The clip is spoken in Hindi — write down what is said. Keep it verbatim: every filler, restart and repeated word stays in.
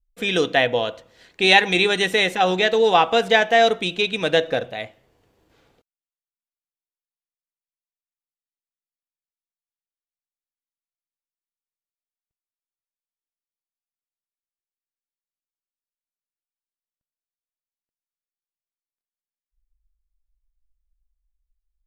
फील होता है बहुत कि यार मेरी वजह से ऐसा हो गया, तो वो वापस जाता है और पीके की मदद करता है।